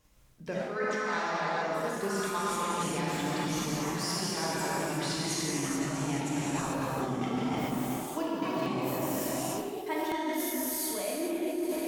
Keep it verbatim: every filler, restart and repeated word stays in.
The first trial was this toxic